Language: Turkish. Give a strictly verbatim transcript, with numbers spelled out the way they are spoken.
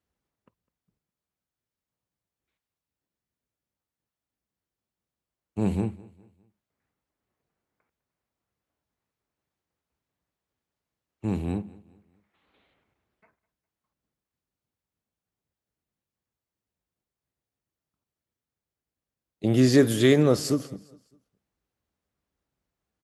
Hı hı. Hı hı. İngilizce düzeyin nasıl?